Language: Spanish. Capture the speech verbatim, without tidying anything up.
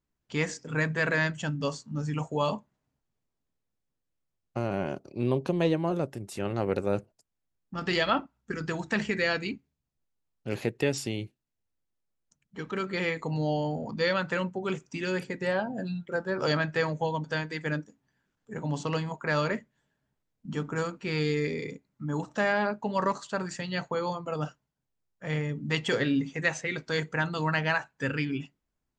que es Red Dead Redemption dos. No sé si lo he jugado. Ah, nunca me ha llamado la atención, la verdad. ¿No te llama? ¿Pero te gusta el G T A a a ti? El G T A sí. Yo creo que como debe mantener un poco el estilo de G T A, el Red Dead, obviamente es un juego completamente diferente, pero como son los mismos creadores, yo creo que me gusta cómo Rockstar diseña juegos en verdad. Eh, de hecho, el G T A seis lo estoy esperando con unas ganas terribles.